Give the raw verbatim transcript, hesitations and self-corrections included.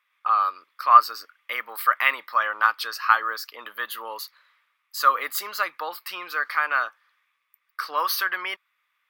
um, clauses able for any player, not just high-risk individuals. So it seems like both teams are kind of closer to me.